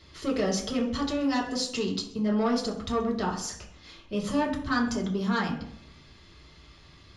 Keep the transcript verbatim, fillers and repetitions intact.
Figures came pattering up the street in the moist October dusk. A third panted behind.